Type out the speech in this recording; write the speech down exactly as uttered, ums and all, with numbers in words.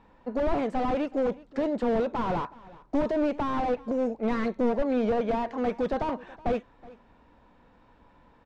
กูแล้วเห็นสไลด์ที่กูขึ้นโชว์หรือเปล่าล่ะกูจะมีตาอะไรกูงานกูก็มีเยอะแยะทำไมกูจะต้องไป